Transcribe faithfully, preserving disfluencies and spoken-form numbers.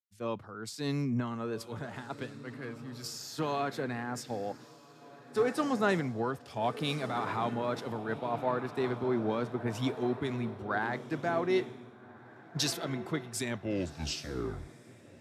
the person, none of this would have happened because he was just such an asshole. So it's almost not even worth talking about how much of a rip-off artist David Bowie was because he openly bragged about it. Just, I mean, quick example of the song.